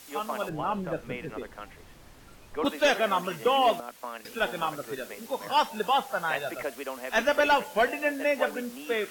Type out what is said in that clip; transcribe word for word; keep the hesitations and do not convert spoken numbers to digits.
you'll find a lot of stuff made in other countries. Go to these other countries and you will not find any goods made in America. That's because we don't have Isabella Ferdinand ने जब इन पे